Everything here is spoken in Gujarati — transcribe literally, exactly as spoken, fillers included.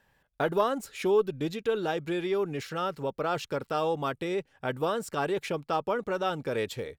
એડવાન્સ શોધ ડિજિટલ લાઇબ્રેરીઓ નિષ્ણાત વપરાશકર્તાઓ માટે એડવાન્સ કાર્યક્ષમતા પણ પ્રદાન કરે છે.